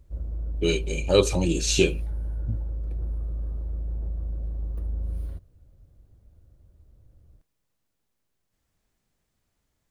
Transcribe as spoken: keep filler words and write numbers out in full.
对对，还有长野县。